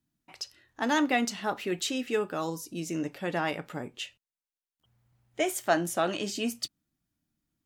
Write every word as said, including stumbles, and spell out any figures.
and I'm going to help you achieve your goals using the Kodály approach. This fun song is used